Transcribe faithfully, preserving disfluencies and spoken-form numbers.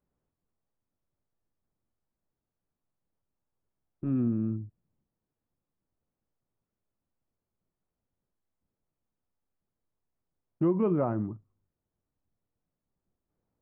Hmm. Google Drive mı?